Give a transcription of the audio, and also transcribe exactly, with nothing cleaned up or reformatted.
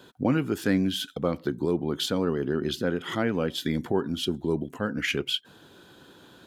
One of the things about the Global Accelerator is that it highlights the importance of global partnerships.